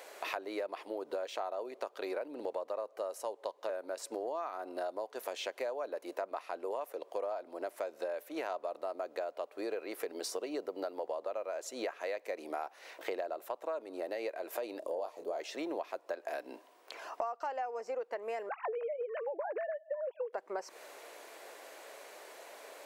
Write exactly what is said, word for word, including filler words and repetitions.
محلية محمود شعراوي تقريرا من مبادرة صوتك مسموع عن موقف الشكاوى التي تم حلها في القرى المنفذ فيها برنامج تطوير الريف المصري ضمن المبادرة الرئاسية حياة كريمة خلال الفترة من يناير ألفين وواحد وعشرين وحتى الآن. وقال وزير التنمية المحلية إن مبادرة صوتك مسموع